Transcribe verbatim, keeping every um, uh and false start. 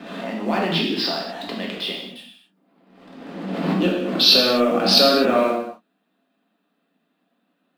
And why did you decide to make a change? Yep, so I started off